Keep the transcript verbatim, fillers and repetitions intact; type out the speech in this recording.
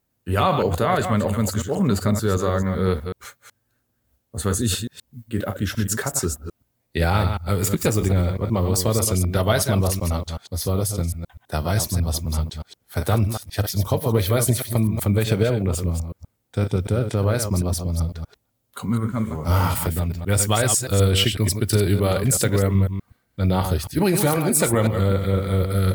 Ja, aber auch da, ich meine, auch wenn es gesprochen ist, kannst du ja sagen, äh, was weiß ich, geht ab wie Schmidts Katze. Ja, aber es gibt ja so Dinge, warte mal, was war das denn? Da weiß man, was man hat. Was war das denn? Da weiß man, was man hat. Verdammt, ich hab's im Kopf, aber ich weiß nicht, von, von welcher Werbung das war. Da, da, da, da weiß man, was man hat. Kommt mir bekannt vor. Ach, verdammt. Wer es weiß, äh, schickt uns bitte über Instagram eine Nachricht. Übrigens, wir haben einen Instagram, äh, äh, äh,